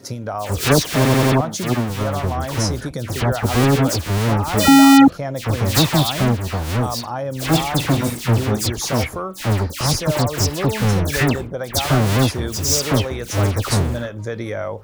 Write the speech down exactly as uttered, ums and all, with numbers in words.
fifteen dollars. I want you to get online and see if you can figure out how to do it. Now, I am not mechanically inclined. Um, I am not a do-it-yourselfer. So I was a little intimidated, but I got on YouTube. Literally, it's like a two-minute video.